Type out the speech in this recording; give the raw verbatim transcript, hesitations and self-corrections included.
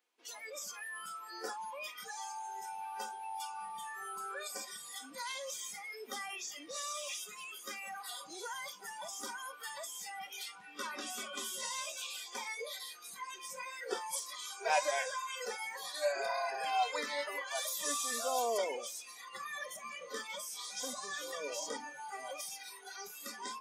We did it. Let's freaking go. Freaking go.